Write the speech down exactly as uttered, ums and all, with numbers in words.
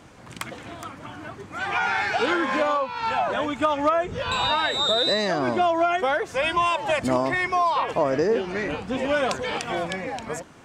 There we go. There we go, Ray. All right. First. Damn. There we go, Ray. First. Same offense. No. Who came off? Oh, it is? Just well.